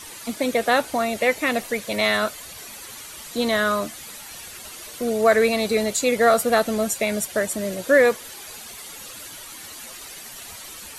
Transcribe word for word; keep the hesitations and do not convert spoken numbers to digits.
I think at that point, they're kind of freaking out. You know, what are we going to do in the Cheetah Girls without the most famous person in the group?